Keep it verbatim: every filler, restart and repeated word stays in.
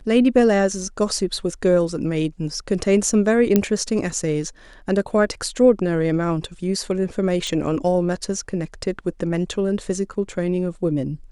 Lady Bellairs' Gossips with Girls and Maidens contains some very interesting essays and a quite extraordinary amount of useful information on all matters connected with the mental and physical training of women.